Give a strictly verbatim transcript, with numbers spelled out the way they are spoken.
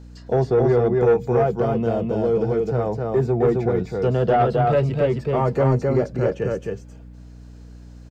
Also, we are above, right down there below the hotel is a Waitrose. So no doubt some Percy pigs are going to get purchased.